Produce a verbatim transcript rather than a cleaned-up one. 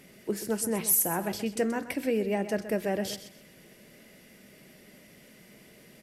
wythnos nesaf, felly dyma'r cyfeiriad ar gyfer y